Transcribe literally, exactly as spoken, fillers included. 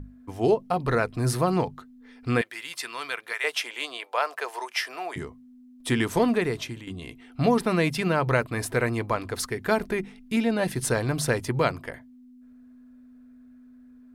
Во обратный звонок. Наберите номер горячей линии банка вручную. Телефон горячей линии можно найти на обратной стороне банковской карты или на официальном сайте банка.